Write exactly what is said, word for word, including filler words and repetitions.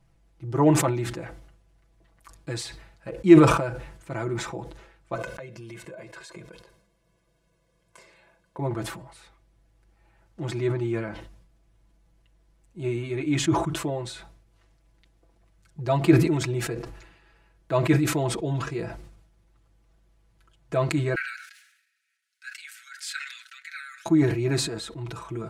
Die bron van liefde is 'n ewige verhoudingsgod wat uit liefde uitgeskep het. Kom ek bid vir ons. Ons lewende Here. Here, U is so goed vir ons. Dankie dat U ons lief het. Dankie dat U vir ons omgee. Dankie Here dat U woord sin maak. Dankie dat daar goeie redes is om te glo.